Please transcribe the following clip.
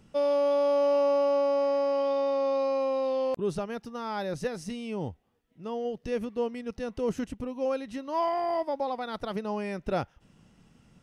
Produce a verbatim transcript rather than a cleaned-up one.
Cruzamento na área, Zezinho. Não teve o domínio, tentou o chute pro gol, ele de novo. A bola vai na trave e não entra.